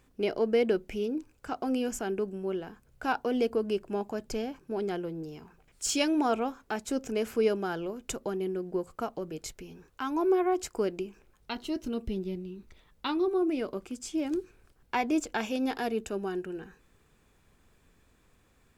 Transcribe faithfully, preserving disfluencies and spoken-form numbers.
Ne obedo piny ka ong'iyo sandug mula ka oleko gik moko te monyalo nyiewo. Chieng' moro Achuth ne fuyo malo to oneno guok ka obet piny. "Ang'o marach kodi?" Achuth nopenje ni. "Ang'o momiyo ok ichiem?" "Adich ahinya arito mwanduna."